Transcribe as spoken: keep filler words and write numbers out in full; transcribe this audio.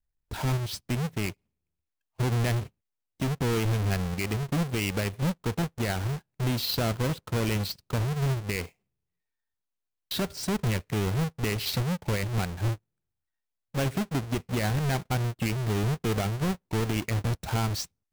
Times tiếng Việt. Hôm nay, chúng tôi hân hạnh gửi đến quý vị bài viết của tác giả Lisa Rose Collins có nhan đề Sắp xếp nhà cửa để sống khỏe mạnh hơn. Bài viết được dịch giả Nam Anh chuyển ngữ từ bản gốc của The Epoch Times